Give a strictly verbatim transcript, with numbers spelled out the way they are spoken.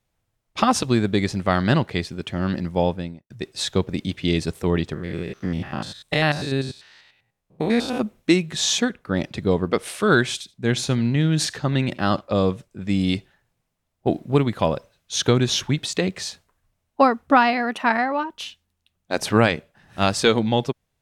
possibly the biggest environmental case of the term, involving the scope of the E P A's authority to regulate greenhouse gases. We have a big CERT grant to go over, but first, there's some news coming out of the, what do we call it? SCOTUS sweepstakes? Or Breyer Retire Watch? That's right. Uh, so multiple